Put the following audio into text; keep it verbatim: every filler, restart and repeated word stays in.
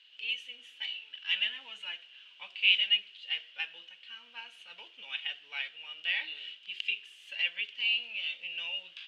It's insane. And then I was like, okay, then I, I, I bought a canvas. I bought, no, I had like one there. Mm. He fixed everything, you know,